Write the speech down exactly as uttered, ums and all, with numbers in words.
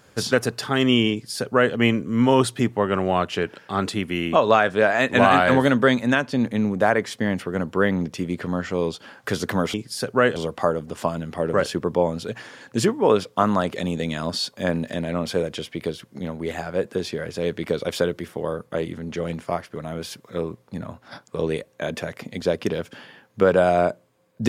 That's, that's a tiny set, right? I mean, most people are going to watch it on T V. Oh, live, yeah. And, live. and, and we're going to bring, and that's in, in that experience, we're going to bring the T V commercials because the commercials right. are part of the fun and part of right. the Super Bowl. And the Super Bowl is unlike anything else, and and I don't say that just because you know we have it this year. I say it because I've said it before. I even joined Fox when I was a, you know lowly ad tech executive, but. Uh,